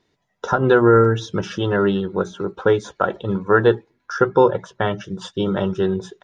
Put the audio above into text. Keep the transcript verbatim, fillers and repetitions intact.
Thunderer's machinery was replaced by inverted triple-expansion steam engines